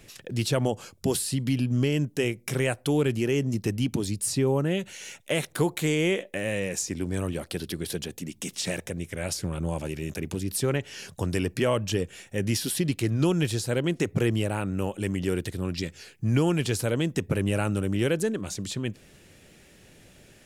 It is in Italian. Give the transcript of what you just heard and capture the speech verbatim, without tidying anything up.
diciamo possibilmente creatore di rendite di posizione, ecco che eh, si illuminano gli occhi a tutti questi oggetti che cercano di crearsi una nuova di rendita di posizione con delle piogge eh, di sussidi che non necessariamente premieranno le migliori tecnologie, non necessariamente premieranno le migliori aziende, ma semplicemente